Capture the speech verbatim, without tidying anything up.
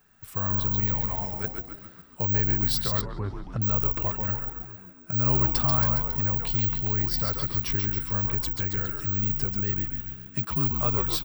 firms and we own all of it. Or maybe we start with another partner. And then over time, you know, key employees start to contribute, the firm gets bigger, and you need to maybe include others